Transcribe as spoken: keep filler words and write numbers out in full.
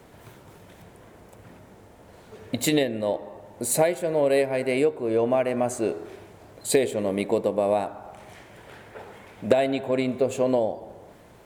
いちねんの最初の礼拝でよく読まれます聖書の御言葉は、第二コリント書の